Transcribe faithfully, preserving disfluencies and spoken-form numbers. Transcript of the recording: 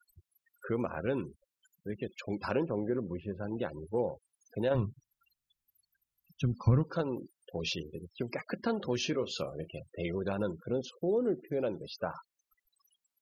그 말은 이렇게 종, 다른 종교를 무시해서 하는 게 아니고 그냥 음. 좀 거룩한 도시, 좀 깨끗한 도시로서 이렇게 되고자 하는 그런 소원을 표현한 것이다.